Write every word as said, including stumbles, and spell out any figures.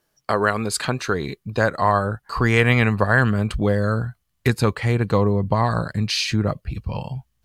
around this country that are creating an environment where it's okay to go to a bar and shoot up people.